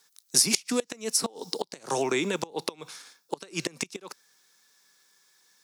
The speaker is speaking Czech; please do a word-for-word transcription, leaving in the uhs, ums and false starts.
Zjišťujete něco o té roli nebo o tom, o té identitě,